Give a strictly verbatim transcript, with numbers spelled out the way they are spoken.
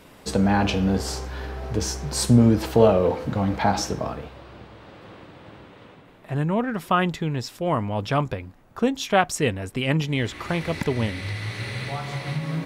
Just imagine this, this smooth flow going past the body. And in order to fine-tune his form while jumping, Clint straps in as the engineers crank up the wind.